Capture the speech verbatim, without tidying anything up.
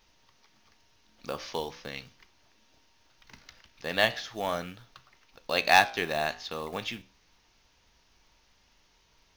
the full thing. The next one, like after that, so once you